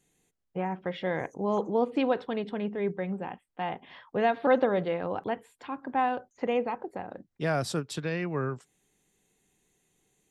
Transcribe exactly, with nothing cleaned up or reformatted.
Yeah, for sure. We'll we'll see what twenty twenty-three brings us. But without further ado, let's talk about today's episode. Yeah, so today we're